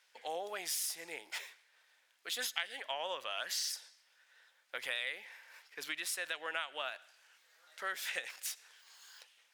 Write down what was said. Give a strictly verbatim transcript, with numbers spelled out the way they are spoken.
always sinning, which is, I think, all of us, okay? Because we just said that we're not what? Perfect.